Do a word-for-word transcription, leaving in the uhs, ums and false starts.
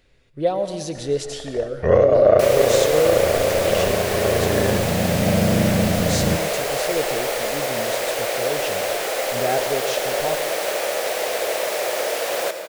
Realities exist here. They serve as seem to facilitate the eagerness of speculation, and that which hypothesis